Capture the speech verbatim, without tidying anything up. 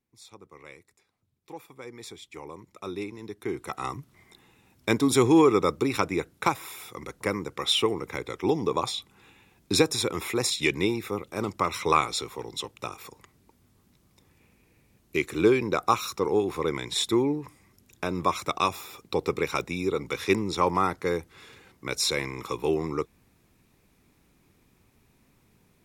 ons hadden bereikt, troffen wij missus Jolland alleen in de keuken aan. En toen ze hoorde dat brigadier Cuff een bekende persoonlijkheid uit Londen was, zette ze een fles jenever en een paar glazen voor ons op tafel. Ik leunde achterover in mijn stoel en wachtte af tot de brigadier een begin zou maken met zijn gewoonlijk